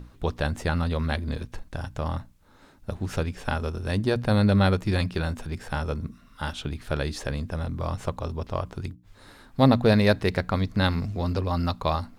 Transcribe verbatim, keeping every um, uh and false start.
potenciál nagyon megnőtt. Tehát a, a huszadik század az egyértelműen, de már a tizenkilencedik század második fele is szerintem ebbe a szakaszba tartozik. Vannak olyan értékek, amit nem gondol annak a